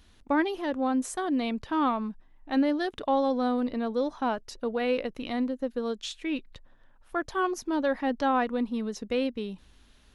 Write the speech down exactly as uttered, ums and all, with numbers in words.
Barney had one son named Tom, and they lived all alone in a little hut away at the end of the village street, for Tom's mother had died when he was a baby.